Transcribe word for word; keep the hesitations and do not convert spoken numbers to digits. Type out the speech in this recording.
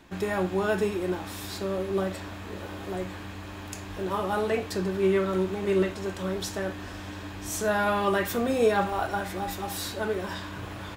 they are worthy enough. So like, like, and I'll, I'll link to the video, and I'll maybe link to the timestamp. So like for me, I've, I've, I've, I've I mean,